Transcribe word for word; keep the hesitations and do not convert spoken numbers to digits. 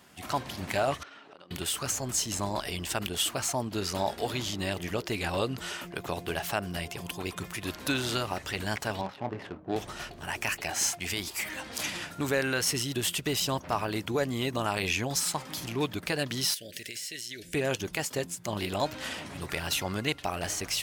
du camping-car. Un homme de soixante-six ans et une femme de soixante-deux ans, originaire du Lot-et-Garonne. Le corps de la femme n'a été retrouvé que plus de deux heures après l'intervention des secours dans la carcasse du véhicule. Nouvelle saisie de stupéfiants par les douaniers dans la région. cent kilos de cannabis ont été saisis au péage de Castets dans les Landes. Une opération menée par la section